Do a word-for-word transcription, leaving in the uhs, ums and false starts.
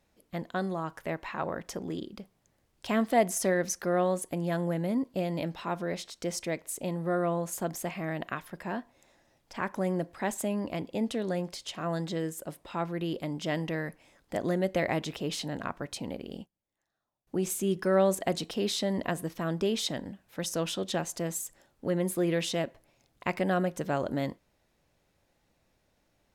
and unlock their power to lead. CAMFED serves girls and young women in impoverished districts in rural sub-Saharan Africa, tackling the pressing and interlinked challenges of poverty and gender that limit their education and opportunity. We see girls' education as the foundation for social justice, women's leadership, economic development,